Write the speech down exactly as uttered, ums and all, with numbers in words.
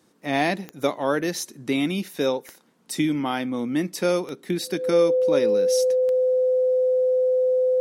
Add the artist Danny Filth to my Momento Acústico playlist.